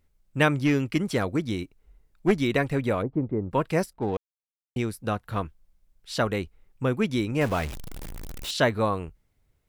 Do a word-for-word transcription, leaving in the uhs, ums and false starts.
Nam Dương kính chào quý vị. Quý vị đang theo dõi chương trình podcast của news chấm com. Sau đây, mời quý vị nghe bài Sài Gòn